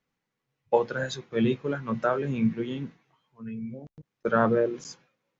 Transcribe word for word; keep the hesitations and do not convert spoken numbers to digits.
Otras de sus películas notables incluyen "Honeymoon Travels",